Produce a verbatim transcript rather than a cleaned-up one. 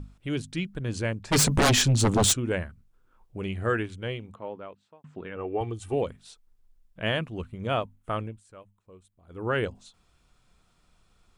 He was deep in his anticipations of the Sudan when he heard his name called out softly in a woman's voice, and, looking up, found himself close by the rails.